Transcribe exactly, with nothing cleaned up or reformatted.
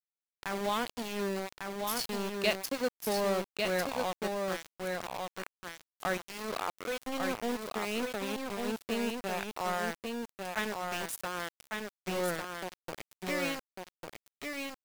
I want you. I want to you get to the core. Get where to the all core. Where all the time. Are you operating your own strength? Are you doing things that are kind of based on kind of based on experience, experience,